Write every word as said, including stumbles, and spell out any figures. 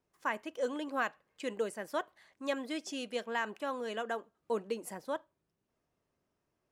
phải thích ứng linh hoạt, chuyển đổi sản xuất nhằm duy trì việc làm cho người lao động, ổn định sản xuất.